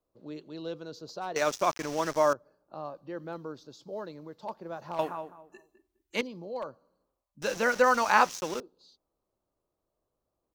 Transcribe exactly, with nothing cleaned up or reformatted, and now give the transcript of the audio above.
We we live in a society. I was talking to one of our uh, dear members this morning, and we we're talking about how, how anymore th- there there are no absolutes.